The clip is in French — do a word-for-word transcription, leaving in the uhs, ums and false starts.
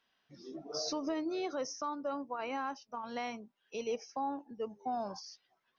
Souvenir récent d'un voyage dans l'Inde. Éléphant de bronze.